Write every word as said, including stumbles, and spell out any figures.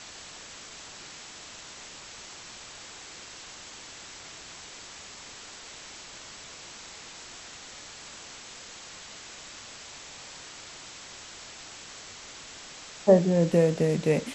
对对对对对，